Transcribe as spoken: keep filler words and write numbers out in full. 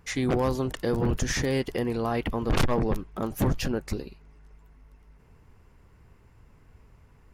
She wasn't able to shed any light on the problem, unfortunately.